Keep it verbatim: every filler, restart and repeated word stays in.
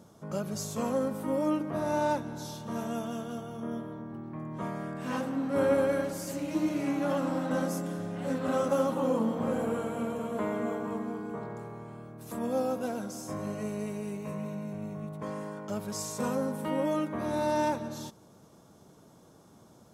of his sorrowful passion. Have mercy on us and on the whole world, for the sake of his sorrowful passion.